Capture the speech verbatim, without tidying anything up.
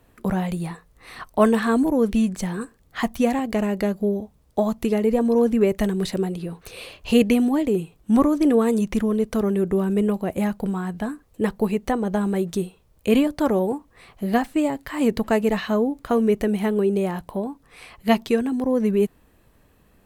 ũraria. Ona ha mũrũthi nja hatiarangarangagwo o tiga rĩrĩa mũrũthi wetana mũcemanio. Hĩndĩ ĩmwe rĩ, mũrũthi nĩ wanyitirwo nĩ toro nĩ ũndũ wa mĩnoga ya kũmatha na kũhĩta mathaa maingĩ. Ĩrĩ toro, gabĩa kahĩtũkagĩra hau kaumĩte mĩhang'o-inĩ yako, gakĩona mũrũthi wĩ